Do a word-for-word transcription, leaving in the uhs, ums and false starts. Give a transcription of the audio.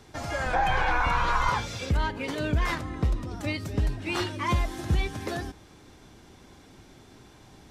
Rocking around the Christmas tree.